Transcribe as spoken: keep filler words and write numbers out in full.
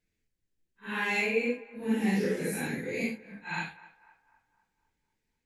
I one hundred percent agree with that.